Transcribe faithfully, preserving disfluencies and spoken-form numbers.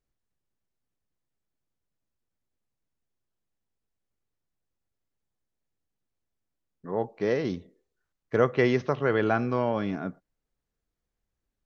Ok. Creo que ahí estás revelando eh,